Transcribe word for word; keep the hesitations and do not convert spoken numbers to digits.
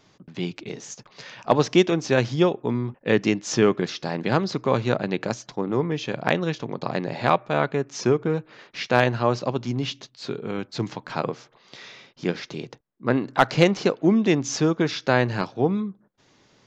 Weg ist. Aber es geht uns ja hier um äh, den Zirkelstein. Wir haben sogar hier eine gastronomische Einrichtung oder eine Herberge, Zirkelsteinhaus, aber die nicht zu, äh, zum Verkauf hier steht. Man erkennt hier um den Zirkelstein herum